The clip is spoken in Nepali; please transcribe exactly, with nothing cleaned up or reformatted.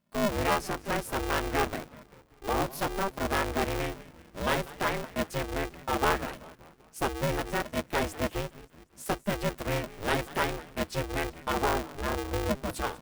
विरासतलाई सम्मान गर्दै महोत्सवमा प्रदान गरिने लाइफ टाइम एचिभमेन्ट अवार्डलाई सन् दुई हजार एक्काइसदेखि सत्यजित रे लाइफ टाइम एचिभमेन्ट अवार्ड नाम दिएको छ।